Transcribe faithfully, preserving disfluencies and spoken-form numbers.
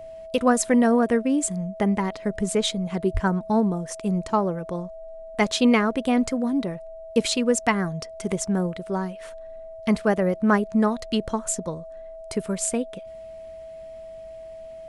It was for no other reason than that her position had become almost intolerable, that she now began to wonder if she was bound to this mode of life, and whether it might not be possible to forsake it.